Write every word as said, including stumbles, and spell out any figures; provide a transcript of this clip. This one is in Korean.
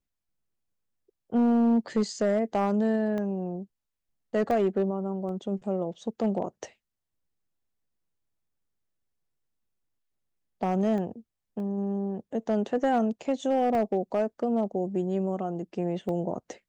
음, 글쎄, 나는 내가 입을 만한 건 좀 별로 없었던 것 같아. 나는, 음, 일단 최대한 캐주얼하고 깔끔하고 미니멀한 느낌이 좋은 것 같아.